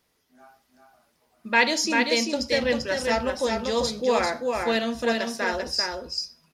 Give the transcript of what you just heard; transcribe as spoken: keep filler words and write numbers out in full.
Varios intentos de reemplazarlo con Joe Square fueron fracasados.